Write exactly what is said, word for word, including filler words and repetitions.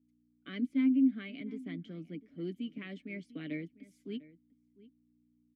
I'm snagging high-end essentials like cozy cashmere sweaters, sleek